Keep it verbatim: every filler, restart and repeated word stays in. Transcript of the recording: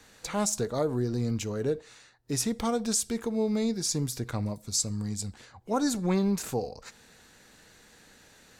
fantastic. I really enjoyed it. Is he part of Despicable Me? This seems to come up for some reason. What is Windfall?